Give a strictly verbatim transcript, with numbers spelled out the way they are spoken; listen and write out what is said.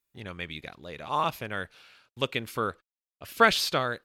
you know, maybe you got laid off and are looking for a fresh start.